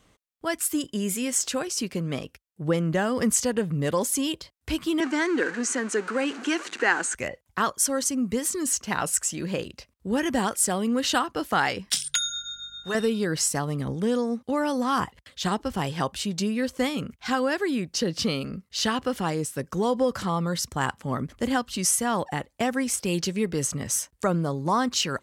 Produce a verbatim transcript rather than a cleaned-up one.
What's the easiest choice you can make? Window instead of middle seat? Picking a vendor who sends a great gift basket? Outsourcing business tasks you hate? What about selling with Shopify? Whether you're selling a little or a lot, Shopify helps you do your thing, however you cha-ching. Shopify is the global commerce platform that helps you sell at every stage of your business. From the launch your